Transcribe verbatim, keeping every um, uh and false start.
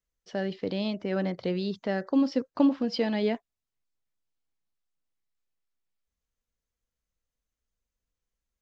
sea, diferente, una entrevista. ¿Cómo se, cómo funciona allá?